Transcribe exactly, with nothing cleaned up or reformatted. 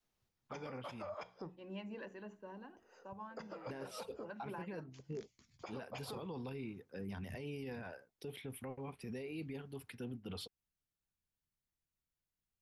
حجر رشيد. يعني هي دي الأسئلة السهلة طبعا، ده يعني س- سؤال في على فكرة العادي. ده... لا ده سؤال والله، آه، يعني أي طفل في رابعة ابتدائي بياخده في كتاب الدراسات.